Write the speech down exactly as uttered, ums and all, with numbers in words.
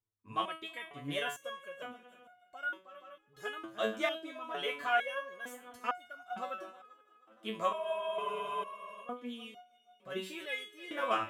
मम टिकेट् निरस्तं कृतम्, परं धनम् अद्यापि मम लेखायां न स्थापितम् अभवत्। किं भवान् अपि परिशीलयति न वा?